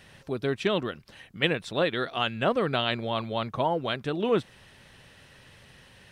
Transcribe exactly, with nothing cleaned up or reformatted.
with their children. Minutes later, another nine one one call went to Louis.